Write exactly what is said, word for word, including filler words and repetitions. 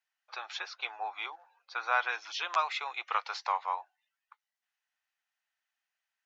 O tym wszystkim mówił, Cezary zżymał się i protestował.